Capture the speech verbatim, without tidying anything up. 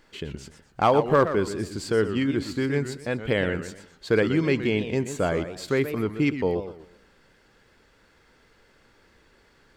Our purpose is to serve you, the students and parents, so that you may gain insight straight from the people